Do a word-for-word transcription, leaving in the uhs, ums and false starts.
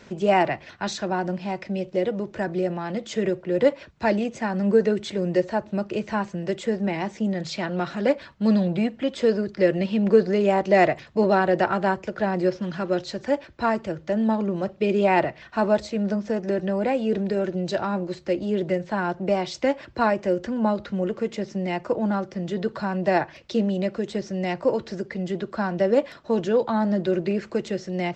Diýär. Aşgabatyň häkimetleri bu problemany çörekleri polisiýanyň gödäwçiliginde satmak esasynda çözmäge synanşan mahaly munyň düýpli çözgütlerini hem gözleýärler. Bu barada Azatlyk radiosynyň habarçysy paýtagtdan maglumat berýär. Habarçymyzyň sözlerine görä ýygrimi dördünji awgustda ýerden saat beşde paýtagtyň Mawtumulu köçesindäki on altynjy dukanda, Kemine köçesindäki otuz ikinji dukanda we Hoca Ana Durdiýew köçesindäki